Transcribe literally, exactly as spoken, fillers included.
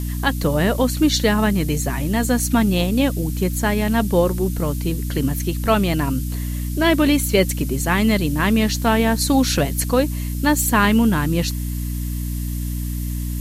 a to je osmišljavanje dizajna za smanjenje utjecaja na borbu protiv klimatskih promjena. Najbolji svjetski dizajneri namještaja su u Švedskoj na sajmu namještaja